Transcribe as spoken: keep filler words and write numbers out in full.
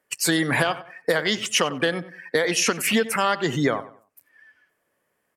zu ihm, Herr, er riecht schon, denn er ist schon vier Tage hier.